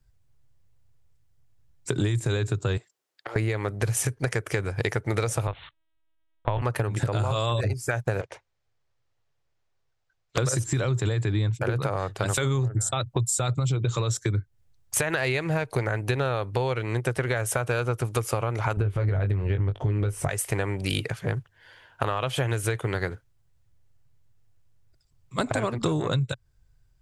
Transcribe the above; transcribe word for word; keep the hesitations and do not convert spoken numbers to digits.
ليه ثلاثة طيب؟ هي مدرستنا كانت كده، هي كانت مدرسة خاصة، فهم كانوا بيطلعوا اه ابتدائي الساعة تلاتة. بس بس كتير قوي ثلاثة دي، انا فاكر. تلاتة اه انا كانوا فاكر كنت الساعة كنت الساعة اتناشر دي خلاص كده. بس احنا ايامها كان عندنا باور ان انت ترجع الساعة تلاتة تفضل سهران لحد الفجر عادي، من غير ما تكون بس عايز تنام دقيقة، فاهم؟ انا معرفش احنا ازاي كنا كده. ما انت عارف انت برضو الحوار؟ انت